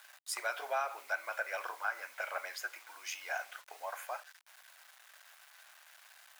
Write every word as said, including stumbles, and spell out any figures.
s'hi va trobar abundant material romà i enterraments de tipologia antropomorfa